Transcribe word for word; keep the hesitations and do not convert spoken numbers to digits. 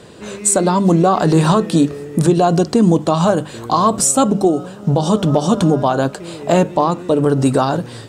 सलामुल्लाह अलैहा की विलादत मुताहर आप सब को बहुत बहुत मुबारक। ए पाक परवरदिगार,